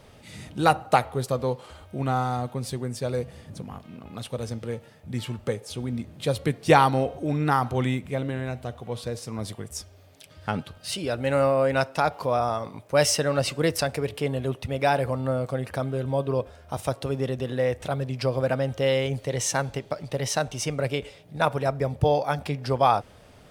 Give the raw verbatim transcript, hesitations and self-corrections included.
L'attacco è stato una conseguenziale, insomma, una squadra sempre lì sul pezzo, quindi ci aspettiamo un Napoli che almeno in attacco possa essere una sicurezza. Anto. Sì, almeno in attacco uh, può essere una sicurezza, anche perché nelle ultime gare con, con il cambio del modulo ha fatto vedere delle trame di gioco veramente interessanti, interessanti. Sembra che il Napoli abbia un po' anche giovato